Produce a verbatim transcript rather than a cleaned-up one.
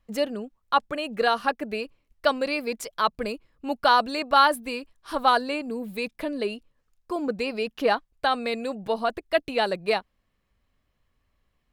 Manager ਨੂੰ ਆਪਣੇ ਗ੍ਰਾਹਕ ਦੇ ਕਮਰੇ ਵਿੱਚ ਆਪਣੇ ਮੁਕਾਬਲੇਬਾਜ਼ ਦੇ ਹਵਾਲੇ ਨੂੰ ਵੇਖਣ ਲਈ ਘੁੰਮਦੇ ਵੇਖਿਆ ਤਾਂ ਮੈਨੂੰ ਬਹੁਤ ਘਟੀਆ ਲੱਗਿਆ।